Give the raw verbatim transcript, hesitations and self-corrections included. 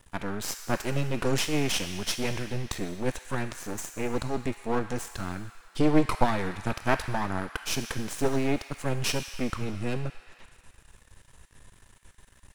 matters that any negotiation which he entered into with Francis a little before this time, he required that that monarch should conciliate a friendship between him